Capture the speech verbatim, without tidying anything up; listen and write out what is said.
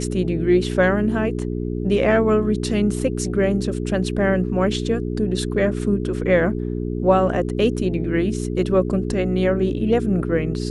sixty degrees Fahrenheit, the air will retain six grains of transparent moisture to the square foot of air, while at eighty degrees it will contain nearly eleven grains.